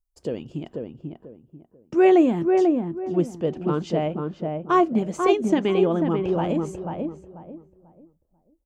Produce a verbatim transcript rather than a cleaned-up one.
Doing here, doing here, doing here. Brilliant, brilliant, brilliant, whispered Planchet. I've never seen so many all in one place.